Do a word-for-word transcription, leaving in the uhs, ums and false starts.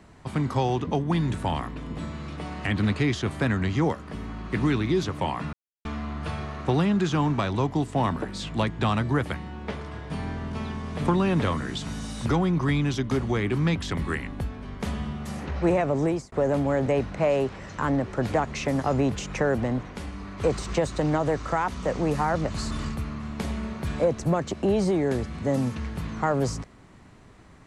often called a wind farm. And in the case of Fenner, New York, it really is a farm. The land is owned by local farmers like Donna Griffin. For landowners, going green is a good way to make some green. We have a lease with them where they pay on the production of each turbine. It's just another crop that we harvest. It's much easier than harvest